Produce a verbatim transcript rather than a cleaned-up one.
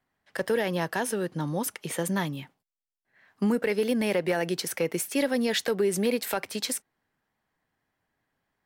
которые они оказывают на мозг и сознание. Мы провели нейробиологическое тестирование, чтобы измерить фактически